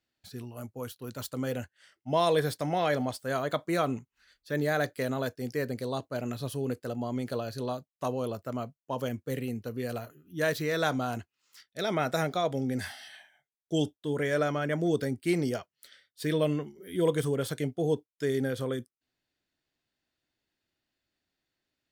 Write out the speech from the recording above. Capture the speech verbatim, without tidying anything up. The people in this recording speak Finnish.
silloin poistui tästä meidän maallisesta maailmasta ja aika pian sen jälkeen alettiin tietenkin Lappeenrannassa suunnittelemaan, minkälaisilla tavoilla tämä Paven perintö vielä jäisi elämään, elämään tähän kaupungin kulttuurielämään ja muutenkin. Ja silloin julkisuudessakin puhuttiin, se oli